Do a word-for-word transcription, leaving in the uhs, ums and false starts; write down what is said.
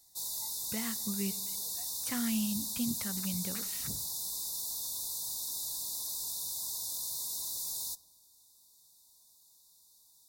black with giant tinted windows.